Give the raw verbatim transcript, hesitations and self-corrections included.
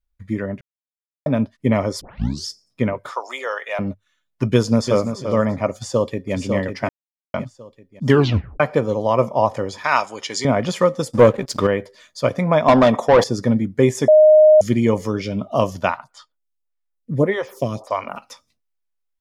computer interface, and, you know, his, you know, career in the business, business of, of learning how to facilitate the engineering of translation. There's a perspective that a lot of authors have, which is, you know, I just wrote this book, it's great. So I think my online course is going to be basic video version of that. What are your thoughts on that?